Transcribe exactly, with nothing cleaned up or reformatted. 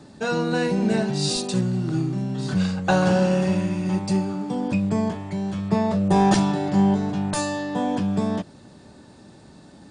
Willingness to lose, I do.